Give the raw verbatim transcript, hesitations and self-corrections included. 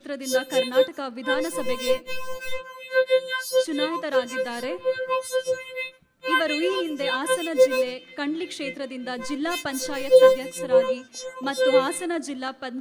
ಕ್ಷೇತ್ರದಿಂದ ಕರ್ನಾಟಕ ವಿಧಾನಸಭೆಗೆ ಚುನಾಯಿತರಾಗಿದ್ದಾರೆ. ಇವರು ಈ ಹಿಂದೆ ಹಾಸನ ಜಿಲ್ಲೆ ಕಂಡ್ಲಿ ಕ್ಷೇತ್ರದಿಂದ ಜಿಲ್ಲಾ ಪಂಚಾಯತ್ ಸದಸ್ಯರಾಗಿ ಮತ್ತು ಹಾಸನ ಜಿಲ್ಲಾ